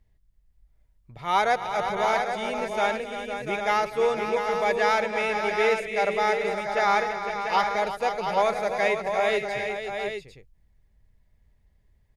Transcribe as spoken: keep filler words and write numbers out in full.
भारत अथवा चीन सन विकासोन्मुख बजारमे निवेश करबाक विचार आकर्षक भऽ सकैत अछि।